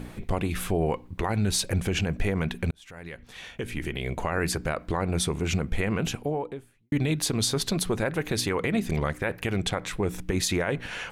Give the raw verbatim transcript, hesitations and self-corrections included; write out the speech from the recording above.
body for blindness and vision impairment in Australia. If you've any inquiries about blindness or vision impairment, or if you need some assistance with advocacy or anything like that, get in touch with B C A.